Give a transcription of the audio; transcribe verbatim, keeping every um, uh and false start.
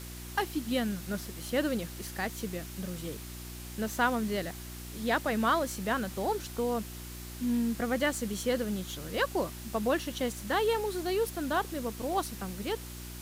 офигенно на собеседованиях искать себе друзей. На самом деле, я поймала себя на том, что, м, проводя собеседование человеку, по большей части, да, я ему задаю стандартные вопросы, там, где